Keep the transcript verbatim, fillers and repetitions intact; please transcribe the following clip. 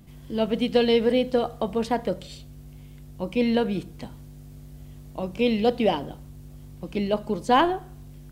L'ho petito libreto ho posato qui, o chi l'ho visto, o chi l'ho tuato, o chi l'ho cursato,